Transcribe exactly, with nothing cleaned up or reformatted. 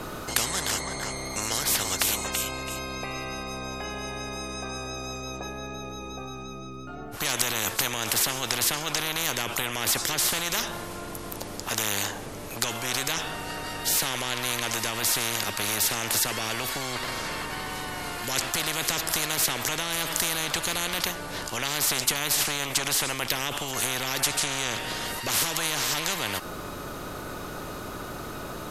गमन मा समझी प्यादर प्रेमांत सहोदर सहोदरिने अद अप्रैल मासे පස්වෙනිදා අද ගොබ්බේරිදා සාමාන්‍යයෙන් අද දවසේ අපේ ශාන්ත සභා ලොකු වත් පිළිවෙතක් තියෙන සම්ප්‍රදායක් තියෙන ඉටු කරන්නට උන්වහන්සේ ජයශ්‍රීයෙන් ජෙරුසලමට ආපු ඒ රාජකීය භාවය හඟවන